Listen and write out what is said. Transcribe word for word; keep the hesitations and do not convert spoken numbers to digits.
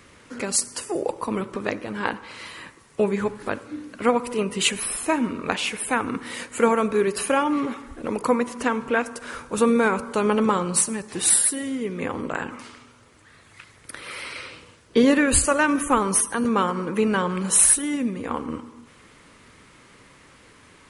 Lukas två kommer upp på väggen här. Och vi hoppar rakt in till tjugofem, vers tjugofem. För då har de burit fram, de har kommit till templet. Och så möter man en man som heter Symeon där. I Jerusalem fanns en man vid namn Symeon.